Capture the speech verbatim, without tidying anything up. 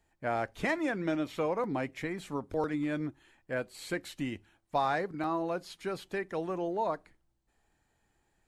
Uh, Kenyon, Minnesota, Mike Chase reporting in at sixty-five. Now let's just take a little look.